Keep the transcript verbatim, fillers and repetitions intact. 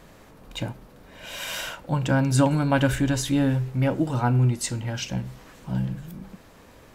Tja. Und dann sorgen wir mal dafür, dass wir mehr Uran-Munition herstellen. Weil